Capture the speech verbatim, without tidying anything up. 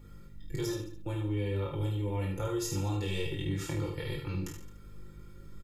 Because when we are, when you are in Paris in one day, you think, okay, I'm